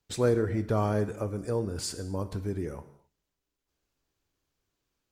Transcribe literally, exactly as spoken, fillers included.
Years later, he died of an illness in Montevideo.